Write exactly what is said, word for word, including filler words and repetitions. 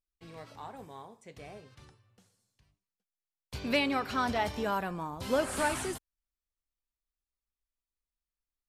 Van York Auto Mall today. Van York Honda at the Auto Mall. Low prices.